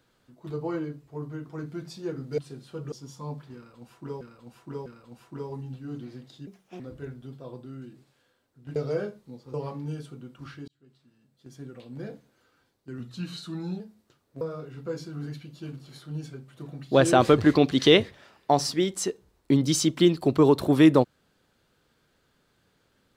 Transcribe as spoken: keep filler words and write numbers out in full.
Du coup, d'abord, pour, le, pour les petits, il y a le bel, c'est soit c'est simple, il y a en foulard, en foulard, en foulard au milieu, deux équipes, on appelle deux par deux. Et le but est, bon, ça doit ramener, soit de toucher celui qui, qui essaye de le ramener. Il y a le tif Sunni. Bon, je ne vais pas essayer de vous expliquer, le tif Sunni, ça va être plutôt compliqué. Ouais, c'est un peu plus compliqué. Ensuite, une discipline qu'on peut retrouver dans